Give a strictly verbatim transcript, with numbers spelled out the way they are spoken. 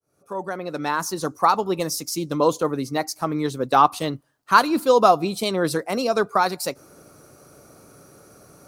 programming of the masses are probably going to succeed the most over these next coming years of adoption. How do you feel about VeChain, or is there any other projects that